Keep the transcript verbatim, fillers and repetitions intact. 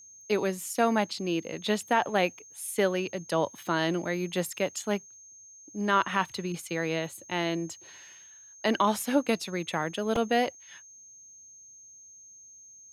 it was so much needed. Just that like silly adult fun where you just get to like not have to be serious and and also get to recharge a little bit.